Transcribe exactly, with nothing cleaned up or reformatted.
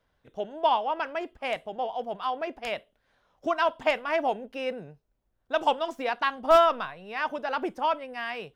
ผมบอกว่ามันไม่เผ็ดผมบอกเอาผมเอาไม่เผ็ดคุณเอาเผ็ดมาให้ผมกินแล้วผมต้องเสียตังค์เพิ่มอ่ะอย่างเงี้ยคุณจะรับผิดชอบยังไง